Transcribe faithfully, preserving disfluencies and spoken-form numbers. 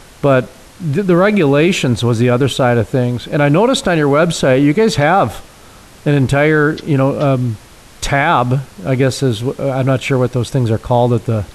But th the regulations was the other side of things. And I noticed on your website, you guys have an entire, you know, um, tab, I guess is, I'm not sure what those things are called at the